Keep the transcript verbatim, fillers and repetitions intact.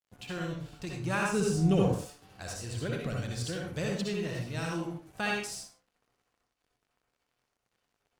turned to Gaza's north as Israeli Prime Minister Benjamin Netanyahu thanks